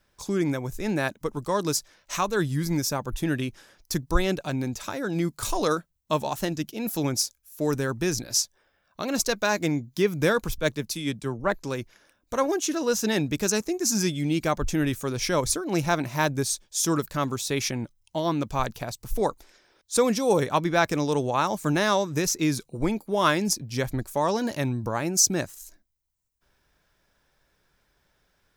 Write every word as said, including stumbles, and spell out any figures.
including them within that, but regardless, how they're using this opportunity to brand an entire new color of authentic influence for their business. I'm going to step back and give their perspective to you directly, but I want you to listen in because I think this is a unique opportunity for the show. Certainly haven't had this sort of conversation on the podcast before. So enjoy. I'll be back in a little while. For now, this is Wink Wine's Jeff McFarlane and Brian Smith.